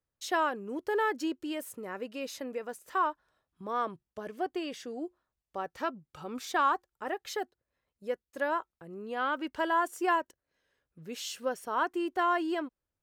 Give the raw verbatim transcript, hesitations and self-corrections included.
एषा नूतना G P S navigation व्यवस्था मां पर्वतेषु पथभंशात् अरक्षत्, यत्र अन्या विफला स्यात्। विश्वासातीता इयम्!